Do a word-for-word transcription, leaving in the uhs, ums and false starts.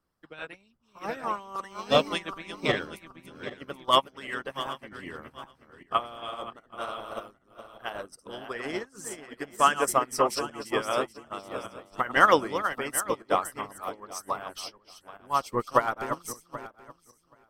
everybody. Hi, Ronnie. Lovely to be here. Even lovelier to have you here. Um, uh, as always, you can find us on social media, uh, primarily facebook dot com forward slash Watch What Crappens.